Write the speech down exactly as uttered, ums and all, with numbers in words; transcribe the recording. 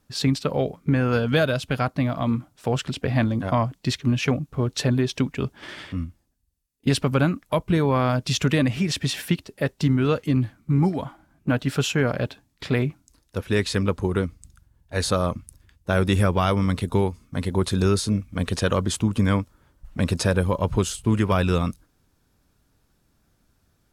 seneste år med hver deres beretninger om forskelsbehandling ja. og diskrimination på tandlægestudiet. Mm. Jesper, hvordan oplever de studerende helt specifikt, at de møder en mur, når de forsøger at klage? Der er flere eksempler på det. Altså, der er jo det her vej, hvor man kan gå. Man kan gå til ledelsen, man kan tage det op i studienævn, man kan tage det op hos studievejlederen.